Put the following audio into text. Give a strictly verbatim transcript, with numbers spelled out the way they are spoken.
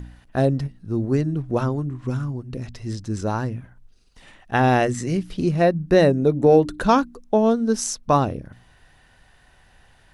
and the wind wound round at his desire, as if he had been the gold cock on the spire.